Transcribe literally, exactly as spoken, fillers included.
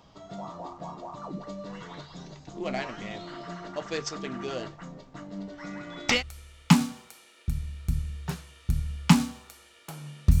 Ooh, an item game. Hopefully it's something good.